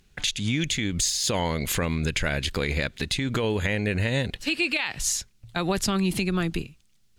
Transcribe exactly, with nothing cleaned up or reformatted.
YouTube song from the Tragically Hip. The two go hand in hand. Take a guess at what song you think it might be.